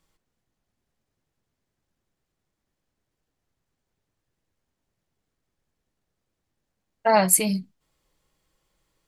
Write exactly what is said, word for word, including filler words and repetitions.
Ah, sí.